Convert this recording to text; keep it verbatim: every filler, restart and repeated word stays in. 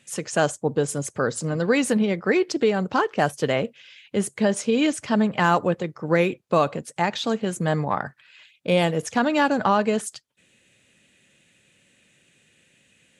successful business person. And the reason he agreed to be on the podcast today is because he is coming out with a great book. It's actually his memoir, and it's coming out in August.